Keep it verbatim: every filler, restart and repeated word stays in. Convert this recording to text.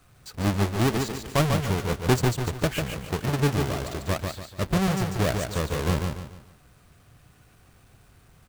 Soluble financial or business professional for individualized advice. Opinions and guests are their own.